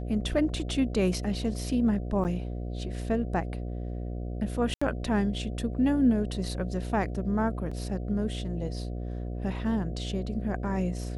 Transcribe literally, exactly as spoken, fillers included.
In twenty-two days I shall see my boy." She fell back, and for a short time she took no notice of the fact that Margaret sat motionless, her hand shading her eyes.